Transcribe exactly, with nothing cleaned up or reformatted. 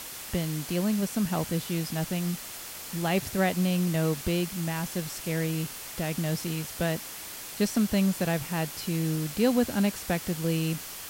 been dealing with some health issues, nothing life-threatening, no big, massive, scary diagnoses, but just some things that I've had to deal with unexpectedly